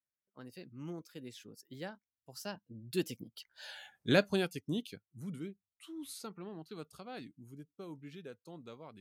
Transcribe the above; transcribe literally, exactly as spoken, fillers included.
en effet, montrer des choses. Il y a pour ça deux techniques. La première technique, vous devez tout simplement montrer votre travail. Vous n'êtes pas obligé d'attendre d'avoir des